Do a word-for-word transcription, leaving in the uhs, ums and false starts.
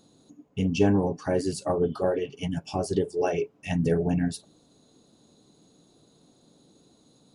In general, prizes are regarded in a positive light and their winners